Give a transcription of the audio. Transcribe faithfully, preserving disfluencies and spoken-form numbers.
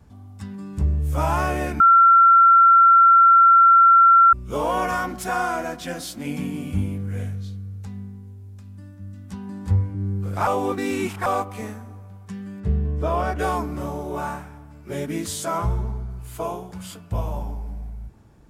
Fire, Lord, I'm tired, I just need rest. But I will be talking, though I don't know why. Maybe some folks are born